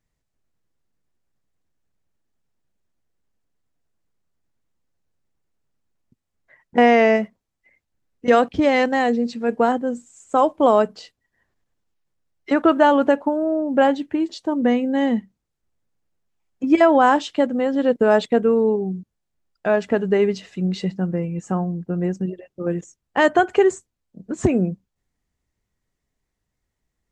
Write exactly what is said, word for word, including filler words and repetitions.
É, pior que é, né? A gente vai guarda só o plot. E o Clube da Luta é com o Brad Pitt também, né? E eu acho que é do mesmo diretor, eu acho que é do, eu acho que é do David Fincher também, e são do mesmo diretores. É, tanto que eles, assim,